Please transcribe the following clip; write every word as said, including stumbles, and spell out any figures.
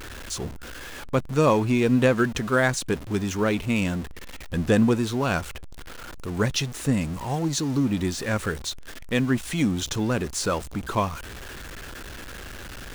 But though he endeavored to grasp it with his right hand, and then with his left, the wretched thing always eluded his efforts, and refused to let itself be caught.